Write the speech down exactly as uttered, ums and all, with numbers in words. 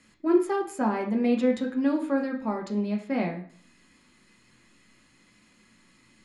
Once outside, the Major took no further part in the affair.